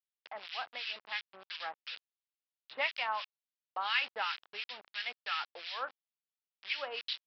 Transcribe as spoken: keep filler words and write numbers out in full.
and what may impact me directly. Check out my dot cleveland clinic dot org, U H